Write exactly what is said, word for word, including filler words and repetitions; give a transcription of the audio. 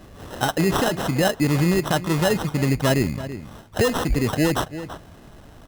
а лечат себя и, разумеется, окружающих удовлетворением. Точка перехода.